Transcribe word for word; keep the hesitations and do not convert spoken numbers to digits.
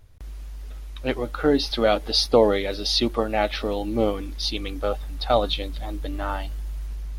It recurs throughout the story as a supernatural moon seeming both intelligent and benign.